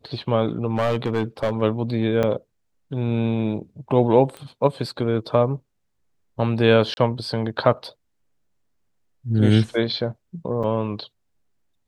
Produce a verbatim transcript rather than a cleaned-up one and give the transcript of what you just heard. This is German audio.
sich mal normal gewählt haben, weil wo die ja in Global Off- Office gewählt haben, haben die ja schon ein bisschen gekackt, die Mhm. Gespräche. Und